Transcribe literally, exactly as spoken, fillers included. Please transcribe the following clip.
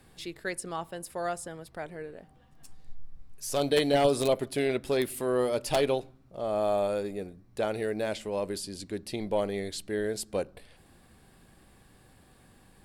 She creates some offense for us, and was proud of her today. Sunday now is an opportunity to play for a title. Uh, you know, down here in Nashville, obviously, is a good team bonding experience, but